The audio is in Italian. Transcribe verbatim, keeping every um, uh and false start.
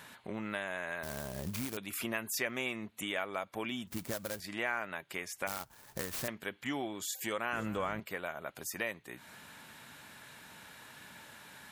un uh, giro di finanziamenti alla politica brasiliana che sta eh, sempre più sfiorando anche la, la Presidente